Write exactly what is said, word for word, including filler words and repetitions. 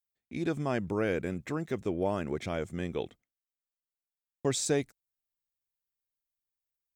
Eat of my bread, and drink of the wine which I have mingled. Forsake